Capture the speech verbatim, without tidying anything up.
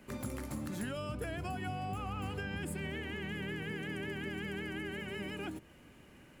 Yo te voy a